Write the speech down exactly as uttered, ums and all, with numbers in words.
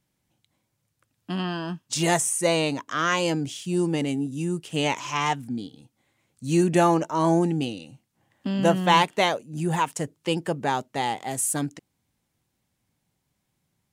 Mm. Just saying, I am human and you can't have me. You don't own me. Mm. The fact that you have to think about that as something